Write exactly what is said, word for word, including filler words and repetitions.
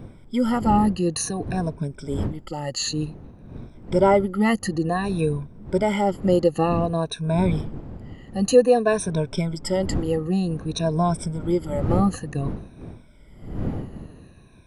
"You have argued so eloquently," replied she, "that I regret to deny you, but I have made a vow not to marry. Until the ambassador can return to me a ring which I lost in the river a month ago,